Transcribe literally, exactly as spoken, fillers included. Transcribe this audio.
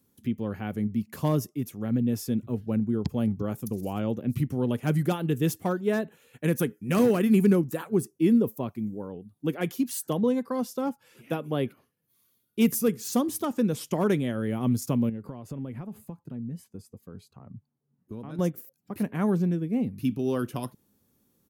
people are having because it's reminiscent of when we were playing Breath of the Wild and people were like, have you gotten to this part yet? And it's like, no, I didn't even know that was in the fucking world. Like I keep stumbling across stuff yeah, that like, it's like some stuff in the starting area I'm stumbling across and I'm like, how the fuck did I miss this the first time? Well, I'm like fucking hours into the game. People are talking